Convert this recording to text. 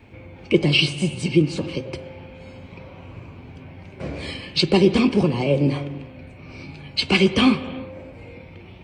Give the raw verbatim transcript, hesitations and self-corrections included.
Que ta justice divine soit faite. J'ai pas les temps pour la haine. J'ai pas les temps.